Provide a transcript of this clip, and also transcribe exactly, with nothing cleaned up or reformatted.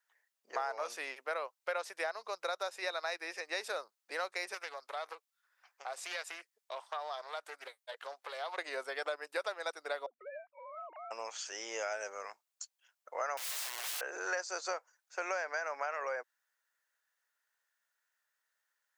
Mano, sí, pero, pero si te dan un contrato así a la nada y te dicen, Jason, dinos qué dice este contrato. Así, así. Ojalá, mano, la tendría completa porque yo sé que también, yo también la tendría completa. No, sí, vale, pero... Bueno, eso, eso, eso es lo de menos, mano, lo de...